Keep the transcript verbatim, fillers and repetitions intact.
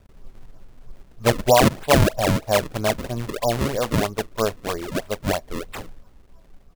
The blood platens have connections only around the periphery of the package.